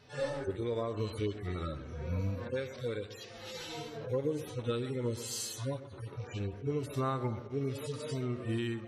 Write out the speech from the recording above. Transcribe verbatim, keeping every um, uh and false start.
vrlo važno srećena. Teško je reći. Probali smo da igramo svaku punom snagom, punim srcem i